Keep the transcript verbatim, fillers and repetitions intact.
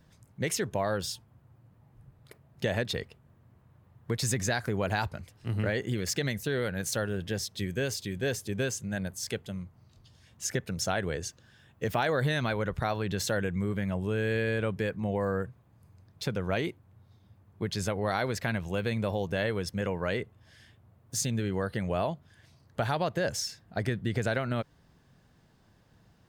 makes your bars get head shake, which is exactly what happened, mm-hmm. right? He was skimming through and it started to just do this, do this, do this, and then it skipped him, skipped him sideways. If I were him, I would have probably just started moving a little bit more to the right, which is where I was kind of living the whole day, was middle right. It seemed to be working well. But how about this? I could, because I don't know